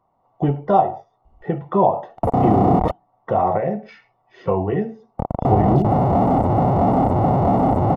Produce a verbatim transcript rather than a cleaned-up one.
Gwibdaith, pibgod, uwd, garej, llywydd, hwyl.